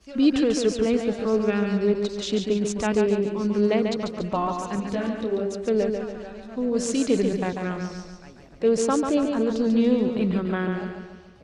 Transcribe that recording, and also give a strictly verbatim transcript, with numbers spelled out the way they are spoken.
Beatrice replaced the program which she'd been studying on the ledge of the box and turned towards Philip, who was seated in the background. There was something a little new in her manner.